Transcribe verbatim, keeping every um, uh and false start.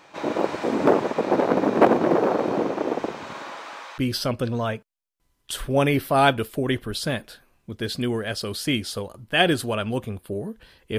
be something like twenty-five to forty percent with this newer S O C. So that is what I'm looking for. If